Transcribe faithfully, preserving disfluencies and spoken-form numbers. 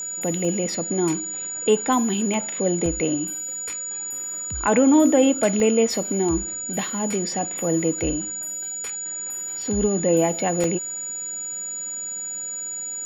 पडलेले स्वप्न एका महिन्यात फल देते. अरुणोदयी पडलेले स्वप्न दहा दिवसात फल देते. सूर्योदयाच्या वेळी